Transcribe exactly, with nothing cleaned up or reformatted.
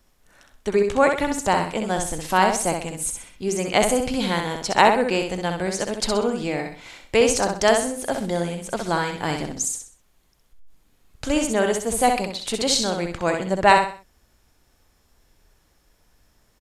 The report comes back in less than five seconds using S A P HANA to aggregate the numbers of a total year based on dozens of millions of line items. Please notice the second traditional report in the back